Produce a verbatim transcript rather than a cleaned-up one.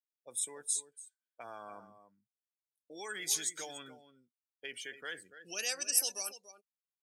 of sorts, um, or he's just going ape shit crazy. Whatever this LeBron